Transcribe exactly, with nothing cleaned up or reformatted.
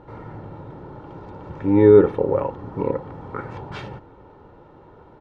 Beautiful weld. Yeah.